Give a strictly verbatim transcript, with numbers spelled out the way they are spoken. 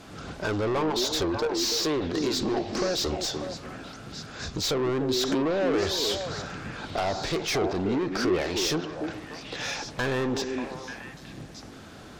and the last two, that sin is not present. And so we're in this glorious uh, picture of the new creation, and